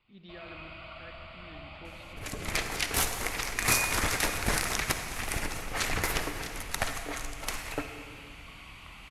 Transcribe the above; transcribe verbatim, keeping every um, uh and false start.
Ideale Möglichkeit, Ihnen vorzustellen.